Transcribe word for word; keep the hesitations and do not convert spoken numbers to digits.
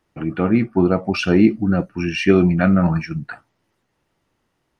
territori podrà posseir una posició dominant en la Junta.